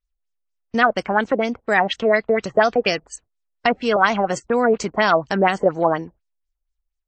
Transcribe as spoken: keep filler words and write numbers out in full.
Not the confident, brash character to sell tickets. I feel I have a story to tell, a massive one.